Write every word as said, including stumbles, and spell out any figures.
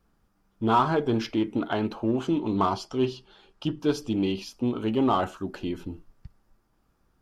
Nahe den Städten Eindhoven und Maastricht gibt es die nächsten Regionalflughäfen.